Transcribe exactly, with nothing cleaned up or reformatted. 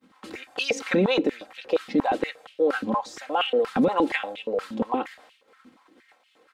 iscrivetevi perché ci date una grossa mano. A voi non cambia molto, ma